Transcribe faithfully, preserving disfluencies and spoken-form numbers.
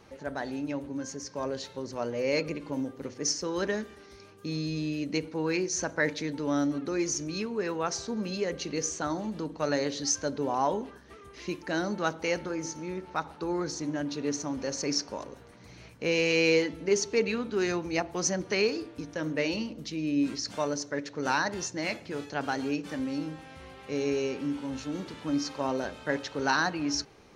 Trabalhei em algumas escolas de Pouso Alegre como professora e depois, a partir do ano dois mil, eu assumi a direção do Colégio Estadual, ficando até dois mil e quatorze na direção dessa escola. É, nesse período eu me aposentei e também de escolas particulares, né, que eu trabalhei também é, em conjunto com escola particular e escola